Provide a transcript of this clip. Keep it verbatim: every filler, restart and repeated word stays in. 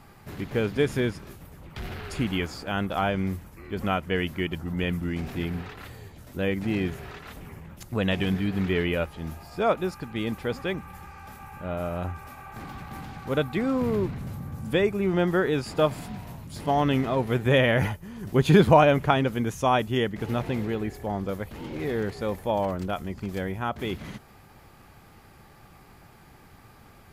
because this is tedious and I'm just not very good at remembering things like this when I don't do them very often. So this could be interesting. Uh, what I do vaguely remember is stuff spawning over there, which is why I'm kind of in the side here, because nothing really spawns over here so far, and that makes me very happy.